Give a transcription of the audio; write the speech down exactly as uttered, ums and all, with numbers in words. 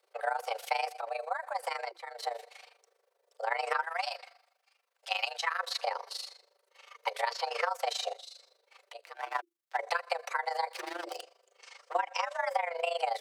growth in faith, but we work with them in terms of learning how to read, gaining job skills, addressing health issues, becoming a productive part of their community. Whatever their need is,